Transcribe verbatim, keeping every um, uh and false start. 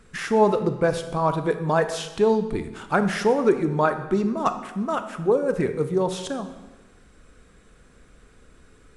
sure that the best part of it might still be. I'm sure that you might be much, much worthier of yourself.